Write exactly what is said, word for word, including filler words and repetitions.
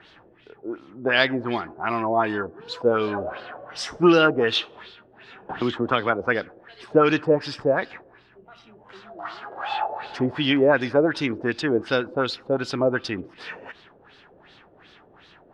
The Aggies won. I don't know why you're so sluggish, which we'll talk about in a second. So did Texas Tech. T C U, yeah, these other teams did too, and so, so, so did some other teams.